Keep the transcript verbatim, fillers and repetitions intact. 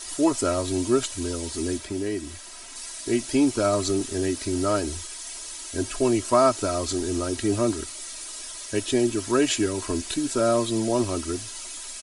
four thousand grist mills in eighteen eighty, eighteen thousand in eighteen ninety, and twenty-five thousand in nineteen hundred, a change of ratio from two thousand one hundred